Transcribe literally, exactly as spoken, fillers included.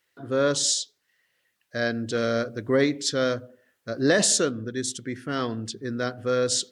verse and uh, the great uh, lesson that is to be found in that verse